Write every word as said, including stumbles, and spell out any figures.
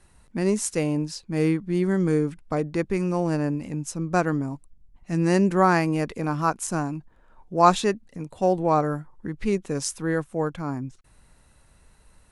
Many stains may be removed by dipping the linen in some buttermilk and then drying it in a hot sun. Wash it in cold water. Repeat this three or four times.